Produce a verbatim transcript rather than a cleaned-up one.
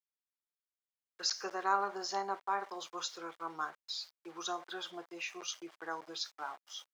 Es quedarà la desena part dels vostres ramats, i vosaltres mateixos li fareu d'esclaus.